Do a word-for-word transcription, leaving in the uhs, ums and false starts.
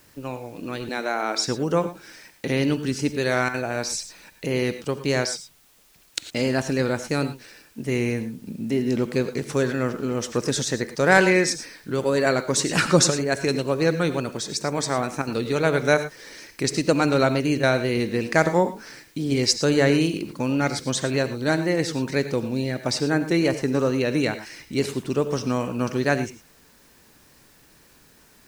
no, no hay nada seguro. Eh, en un principio eran las eh, propias, eh, la celebración de, de, de lo que fueron los, los procesos electorales, luego era la, cos la consolidación del gobierno y bueno, pues estamos avanzando. Yo la verdad que estoy tomando la medida de, del cargo y estoy ahí con una responsabilidad muy grande, es un reto muy apasionante y haciéndolo día a día y el futuro pues no, nos lo irá diciendo.